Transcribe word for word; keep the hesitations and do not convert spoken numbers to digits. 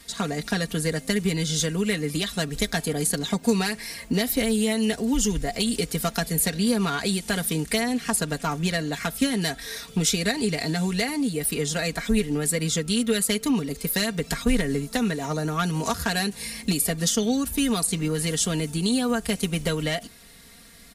حول إقالة وزير التربية ناجي جلول الذي يحظى بثقة رئيس الحكومة، نافيا وجود أي اتفاقات سرية مع أي طرف كان حسب تعبير الحفيان، مشيرا إلى أنه لا نية في إجراء تحوير وزاري جديد وسيتم الاكتفاء بالتحوير الذي تم الإعلان عنه مؤخرا لسد الشغور في منصب وزير الشؤون الدينية وكاتب الدولة.